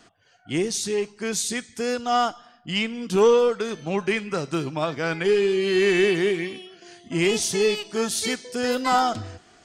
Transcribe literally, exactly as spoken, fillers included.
இயேசுக்கு சித்துனா இன்றோடு முடிந்தது மகனே, இயேசுக்கு சித்துனா